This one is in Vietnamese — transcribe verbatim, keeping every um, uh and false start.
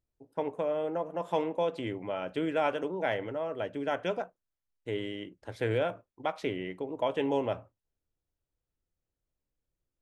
không có- nó nó không có chịu mà chui ra cho đúng ngày mà nó lại chui ra trước á, thì thật sự á, bác sĩ cũng có chuyên môn mà.